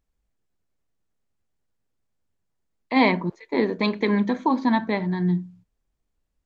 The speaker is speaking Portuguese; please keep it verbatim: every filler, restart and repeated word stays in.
É, com certeza. Tem que ter muita força na perna, né?